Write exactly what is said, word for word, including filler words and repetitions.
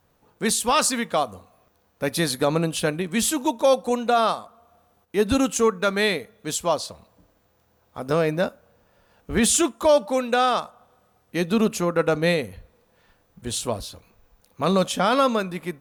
విశ్వాసివి కాదు. దయచేసి గమనించండి, విసుగుకోకుండా ఎదురు చూడడమే విశ్వాసం. అర్థమైందా? విసుక్కోకుండా ఎదురు చూడడమే విశ్వాసం. మనలో చాలామందికి